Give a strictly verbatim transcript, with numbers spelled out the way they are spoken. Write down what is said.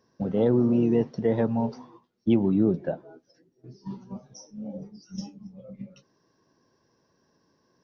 mulewi w i betelehemu y i buyuda